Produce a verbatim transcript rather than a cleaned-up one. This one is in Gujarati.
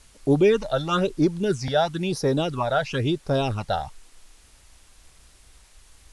ઉબૈદ અલ્લાહ ઇબ્ન ઝિયાદની સેના દ્વારા શહીદ થયા હતા.